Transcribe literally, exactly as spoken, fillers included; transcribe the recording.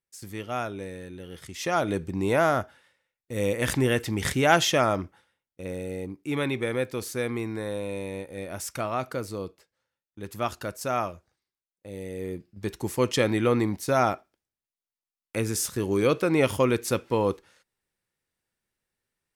סבירה ל, לרכישה, לבנייה, איך נראית מחיה שם, אם אני באמת עושה מין השכרה כזאת לטווח קצר, בתקופות שאני לא נמצא, איזה שכירויות אני יכול לצפות,